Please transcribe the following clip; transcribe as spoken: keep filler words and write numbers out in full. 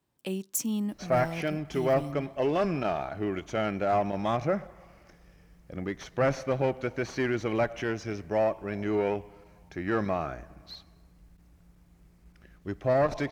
eighteen satisfaction to welcome alumni who returned to Alma Mater, and we express the hope that this series of lectures has brought renewal to your minds. We pause to